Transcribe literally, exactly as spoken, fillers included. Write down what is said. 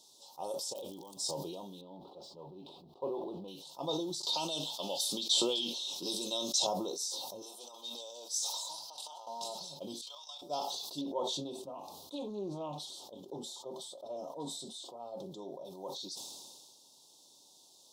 I'll upset everyone, so I'll be on my own because nobody can put up with me. I'm a loose cannon. I'm off my tree, living on tablets and living on my nerves. And if you're like that, keep watching. If not, give me that and unsubscribe and don't ever watch this.